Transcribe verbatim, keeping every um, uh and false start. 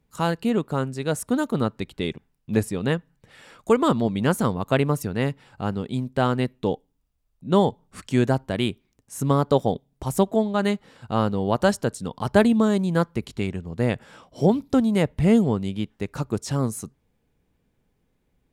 かける漢字が少なくなってきているんですよね。これまあもう皆さん分かりますよね。あのインターネットの普及だったり、スマートフォン、パソコンがね、あの私たちの当たり前になってきているので、本当にねペンを握って書くチャンス